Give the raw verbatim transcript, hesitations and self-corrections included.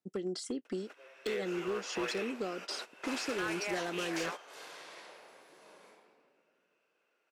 En principi eren gossos aligots procedents d'Alemanya.